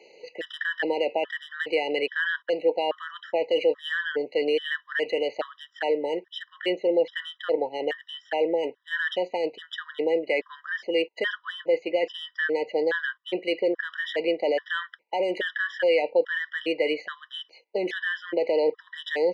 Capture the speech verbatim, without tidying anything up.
Marea parte americană pentru că a foarte joc întâlnit regele Salman, prințul Moștenitor Mohamed Salman. Și asta în timp ce membrii ai Congresului cer o investigație internațională implicând președintele ar încerca să îi acopere pe liderii saudiți. În ciuda zâmbetelor publice,